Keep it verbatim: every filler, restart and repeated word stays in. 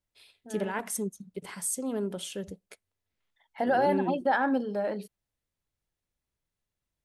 انتي مم. بالعكس انتي بتحسني من بشرتك. حلو قوي، انا عايزه اعمل